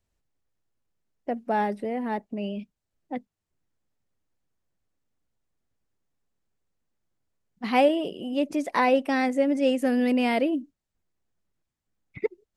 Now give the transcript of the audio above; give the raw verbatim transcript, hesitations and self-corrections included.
सब बाजू है, हाथ में ही है। अ- भाई, ये चीज आई कहाँ से, मुझे यही समझ में नहीं आ रही।